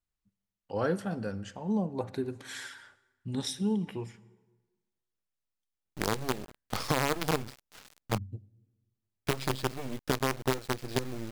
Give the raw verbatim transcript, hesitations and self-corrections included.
O evrendenmiş. Allah Allah dedim. Nasıl olur? Yani harbiden çok şaşırdım. İlk defa bu kadar şaşıracağım.